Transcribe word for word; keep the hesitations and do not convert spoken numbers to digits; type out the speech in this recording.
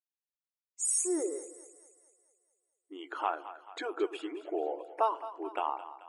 四。你看这个苹果大不大？